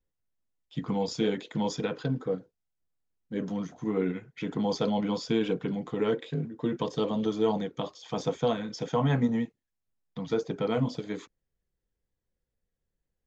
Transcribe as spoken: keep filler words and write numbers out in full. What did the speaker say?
qui commençait, qui commençait l'après-midi, quoi. Mais bon, du coup, euh, j'ai commencé à m'ambiancer, j'ai appelé mon coloc. Du coup, il est parti à vingt-deux heures, on est parti. Enfin, ça, fer- ça fermait à minuit. Donc ça, c'était pas mal, on s'est fait